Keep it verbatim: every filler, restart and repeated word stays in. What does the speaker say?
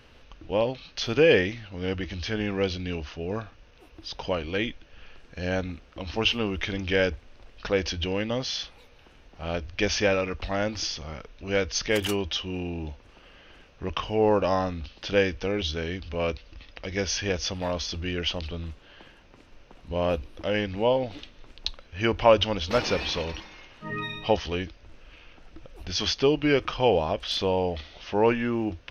Well, today we're going to be continuing Resident Evil four. It's quite late, and unfortunately we couldn't get Clay to join us. I uh, guess he had other plans. Uh, we had scheduled to record on today, Thursday, but I guess he had somewhere else to be or something. But, I mean, well, he'll probably join us next episode, hopefully. This will still be a co-op, so for all you